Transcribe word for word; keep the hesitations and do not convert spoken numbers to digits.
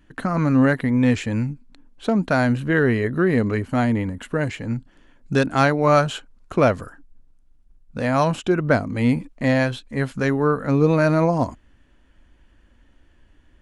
A common recognition, sometimes very agreeably finding expression, that I was clever. They all stood about me as if they were a little at a loss.